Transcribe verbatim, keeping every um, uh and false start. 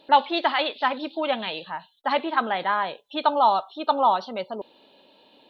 เราพี่จะให้จะให้พี่พูดยังไงคะจะให้พี่ทำอะไรได้พี่ต้องรอพี่ต้องรอใช่ไหมสรุป